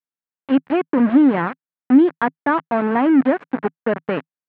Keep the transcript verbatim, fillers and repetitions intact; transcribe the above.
इथे तुम्ही या. मी आत्ता ऑनलाईन जस्ट बुक करते.